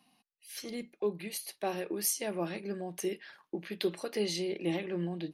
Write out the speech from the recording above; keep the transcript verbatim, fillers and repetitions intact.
Philippe Auguste paraît aussi avoir réglementé, ou plutôt protégé, les règlements de